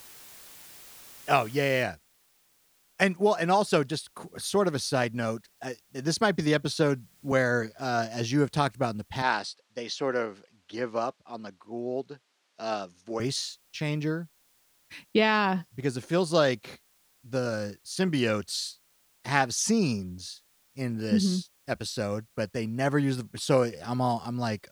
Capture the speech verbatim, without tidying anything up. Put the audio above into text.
Oh, yeah, yeah, yeah. And well, and also just qu- sort of a side note, uh, this might be the episode where, uh, as you have talked about in the past, they sort of give up on the Gould uh, voice changer. Yeah. Because it feels like the symbiotes have scenes in this mm-hmm. episode, but they never use the, so I'm all, I'm like,